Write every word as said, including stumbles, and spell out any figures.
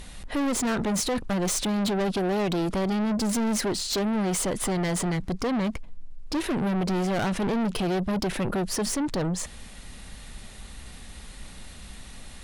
Who has not been struck by the strange irregularity that in a disease which generally sets in as an epidemic, different remedies are often indicated by different groups of symptoms?